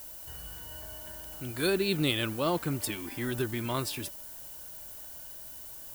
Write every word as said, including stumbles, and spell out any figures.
Good evening and welcome to Here There Be Monsters